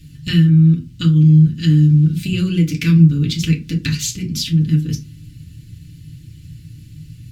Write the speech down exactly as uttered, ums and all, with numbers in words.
um, on um, viola da gamba, which is like the best instrument ever